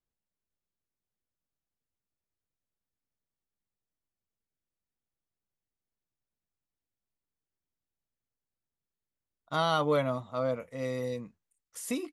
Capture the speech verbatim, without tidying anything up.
Ah, bueno, a ver, eh, sí,